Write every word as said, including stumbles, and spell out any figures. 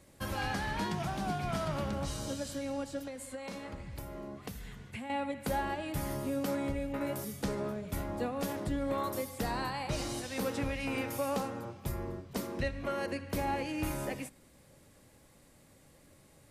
Let me show you what you're missing. Paradise, you're waiting with me, boy. Don't have to roll the dice. Tell me what you're really here for. Them other guys, I can